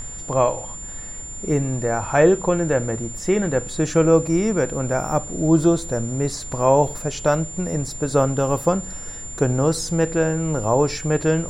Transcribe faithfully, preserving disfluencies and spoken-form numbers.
braucht. In der Heilkunde, der Medizin und der Psychologie wird unter Abusus der Missbrauch verstanden, insbesondere von Genussmitteln, Rauschmitteln